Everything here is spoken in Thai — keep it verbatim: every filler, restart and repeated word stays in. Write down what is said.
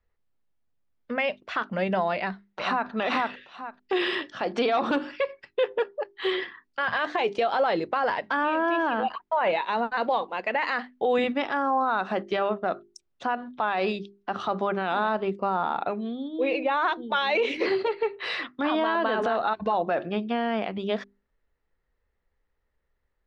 ไม่ผักน้อยๆอะไปเอาผักหน่อยผักผักไข่เจียว อ่ะอ่ะไข่เจียวอร่อยหรือเปล่าล่ะอ่ที่ที่คิดาว่าอร่อยอ่ะเอามาบอกมาก็ได้อ่ะอุ๊ยไม่เอาอ่ะไข่เจียวแบบสั้นไปอะคาโบนาร่าดีกว่าอือุ้ยยากไป ม ไม่เอามายากเดี๋ยวจะมามามาเอาบอกแบบง่ายๆอันนี้ก็